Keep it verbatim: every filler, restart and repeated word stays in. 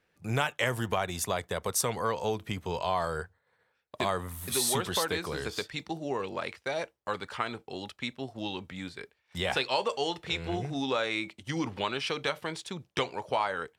Not everybody's like that, but some old people are are the, the super worst part sticklers. Is, is that the people who are like that are the kind of old people who will abuse it. Yeah. It's like all the old people mm-hmm. who like you would want to show deference to don't require it.